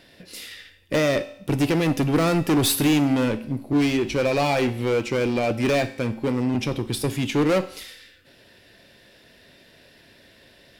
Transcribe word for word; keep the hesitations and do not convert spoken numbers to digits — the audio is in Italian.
È praticamente durante lo stream in cui, cioè la live, cioè la diretta in cui hanno annunciato questa feature,